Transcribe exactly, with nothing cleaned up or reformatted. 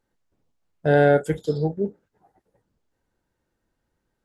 آه فيكتور هوجو.